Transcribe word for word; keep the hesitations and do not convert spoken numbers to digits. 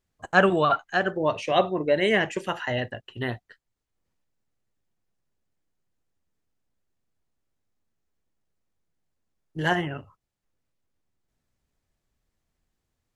اروع اروع شعاب مرجانيه هتشوفها في حياتك هناك. لا يا